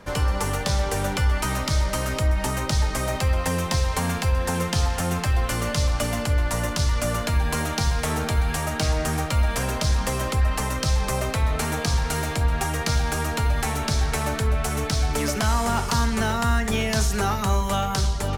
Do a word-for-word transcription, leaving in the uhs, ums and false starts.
Не знала она, не знала,